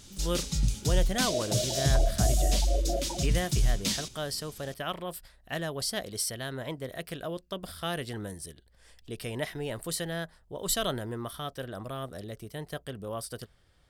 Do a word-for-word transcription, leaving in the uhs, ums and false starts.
ضر ونتناول غذاء خارجه. إذا في هذه الحلقة سوف نتعرف على وسائل السلامة عند الأكل أو الطبخ خارج المنزل لكي نحمي أنفسنا وأسرنا من مخاطر الأمراض التي تنتقل بواسطة